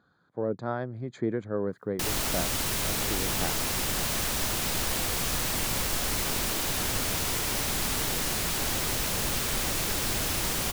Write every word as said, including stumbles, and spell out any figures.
For a time he treated her with great respect, and she was happy.